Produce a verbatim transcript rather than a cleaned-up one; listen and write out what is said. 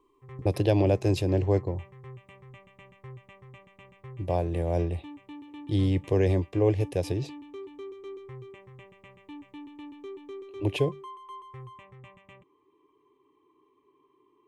¿No te llamó la atención el juego? Vale, vale. Y por ejemplo, el G T A seis, ¿mucho?